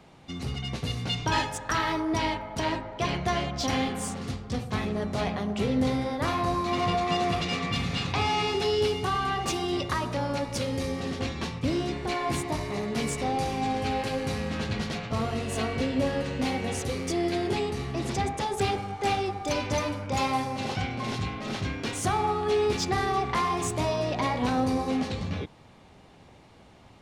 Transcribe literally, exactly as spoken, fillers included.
But I never get the chance to find the boy I'm dreaming of. Any party I go to, people stop and stare. Boys only look, never speak to me. It's just as if they didn't dare. So each night I stay at home.